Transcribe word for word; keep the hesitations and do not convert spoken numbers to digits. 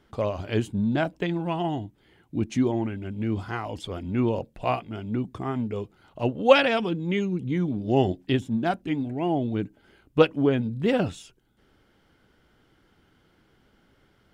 Because there's nothing wrong with you owning a new house or a new apartment, a new condo, or whatever new you want. There's nothing wrong with it. But when this